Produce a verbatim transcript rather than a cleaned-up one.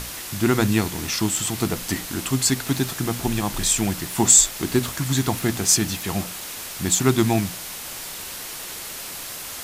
de la manière dont les choses se sont adaptées. Le truc c'est que peut-être que ma première impression était fausse, peut-être que vous êtes en fait assez différents, mais cela demande